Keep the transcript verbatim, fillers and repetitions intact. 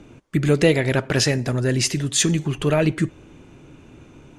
Biblioteca che rappresenta una delle istituzioni culturali più